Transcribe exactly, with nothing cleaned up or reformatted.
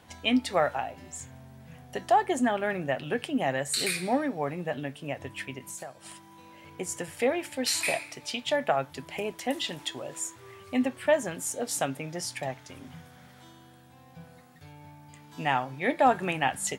into our eyes. The dog is now learning that looking at us is more rewarding than looking at the treat itself. It's the very first step to teach our dog to pay attention to us in the presence of something distracting. Now, your dog may not sit